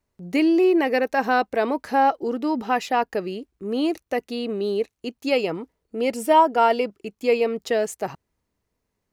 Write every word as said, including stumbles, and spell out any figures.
दिल्ली नगरतः प्रमुख उर्दूभाषा कवि मीर् तकी मीर् इत्ययं मिर्ज़ा गालिब् इत्ययं च स्तः।